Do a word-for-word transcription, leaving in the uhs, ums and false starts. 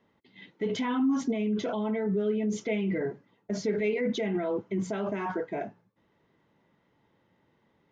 The town was named to honor William Stanger, a surveyor-general in South Africa.